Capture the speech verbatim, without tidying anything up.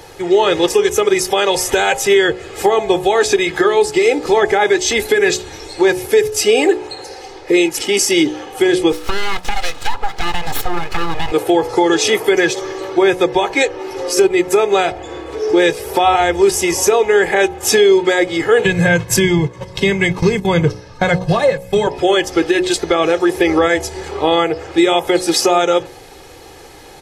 One. Let's look at some of these final stats here from the varsity girls game. Clark Ivett, she finished with fifteen. Haynes Kesey finished with in the fourth quarter. She finished with a bucket. Sydney Dunlap with five. Lucy Zellner had two. Maggie Herndon had two. Camden Cleveland had a quiet four points, but did just about everything right on the offensive side of